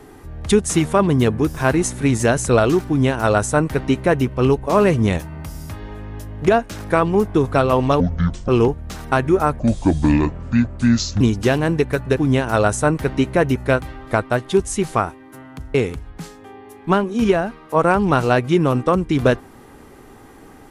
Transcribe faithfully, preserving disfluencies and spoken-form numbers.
Cut Siva menyebut Haris Friza selalu punya alasan ketika dipeluk olehnya. "Gak, kamu tuh kalau mau dipeluk, aduh aku kebelet pipis nih, jangan deket-deket." Punya alasan ketika dikat, kata Cut Siva. Eh, mang iya, orang mah lagi nonton tiba